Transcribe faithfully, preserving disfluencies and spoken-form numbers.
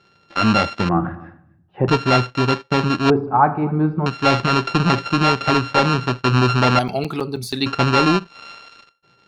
anders gemacht. Ich hätte vielleicht direkt in die U S A gehen müssen und vielleicht meine Kindheit früher in Kalifornien verbringen müssen, bei meinem Onkel und im Silicon Valley.